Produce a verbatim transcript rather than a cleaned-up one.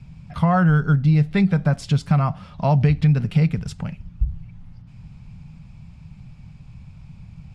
card, or, or do you think that that's just kind of all baked into the cake at this point?